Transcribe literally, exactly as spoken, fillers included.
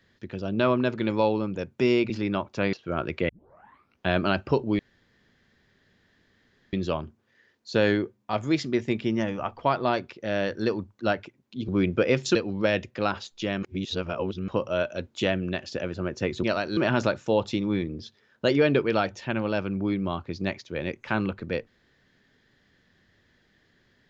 because I know I'm never going to roll them. They're big, easily knocked out throughout the game. Um, and I put wounds on. So I've recently been thinking, you know, I quite like uh, little, like, you can wound, but if some little red glass gem, you just have always put a, a gem next to every time it takes. Yeah, like it has like fourteen wounds. Like you end up with like ten or eleven wound markers next to it, and it can look a bit